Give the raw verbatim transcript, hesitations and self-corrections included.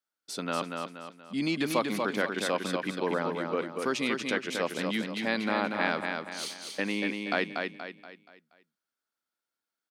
enough. enough. You need you to need fucking to protect, protect yourself and the people around you, but you. first you need to protect yourself, and you cannot have any... I, I, I, I,